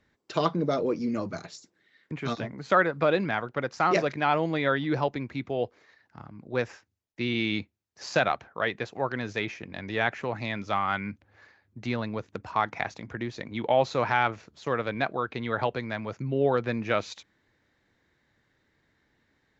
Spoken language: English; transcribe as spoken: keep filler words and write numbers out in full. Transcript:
talking about what you know best. Interesting. Um, Sorry to butt in, Maverick, but it sounds yeah. like not only are you helping people um, with the setup, right, this organization and the actual hands-on dealing with the podcasting, producing, you also have sort of a network and you are helping them with more than just